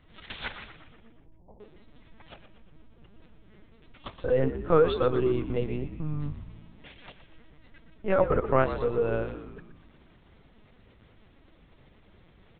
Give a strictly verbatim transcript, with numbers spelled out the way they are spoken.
And coach celebrity, maybe. Mm. Yeah, I'll put a price of the